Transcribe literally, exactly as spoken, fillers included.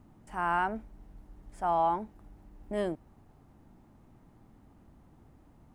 สามสองหนึ่ง